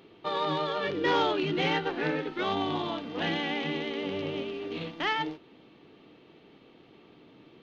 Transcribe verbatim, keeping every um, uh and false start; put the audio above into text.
Oh, no, you never heard of Broadway.